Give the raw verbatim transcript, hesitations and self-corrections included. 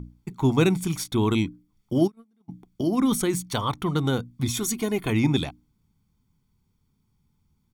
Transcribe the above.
Kumaran silks സ്റ്റോറിൽ ഓരോന്നിനും ഓരോ സൈസ് ചാർട്ട് ഉണ്ടെന്ന് വിശ്വസിക്കാനേ കഴിയുന്നില്ല!